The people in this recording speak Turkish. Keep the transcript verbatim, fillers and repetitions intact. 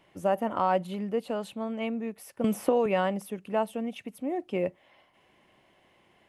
Zaten acilde çalışmanın en büyük sıkıntısı o, yani sirkülasyon hiç bitmiyor ki.